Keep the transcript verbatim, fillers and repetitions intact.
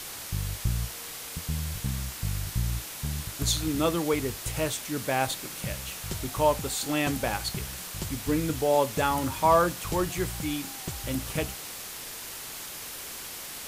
This is another way to test your basket catch. We call it the slam basket. You bring the ball down hard towards your feet and catch